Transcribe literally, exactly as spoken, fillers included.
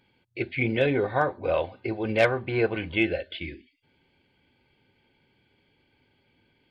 If you know your heart well, it will never be able to do that to you.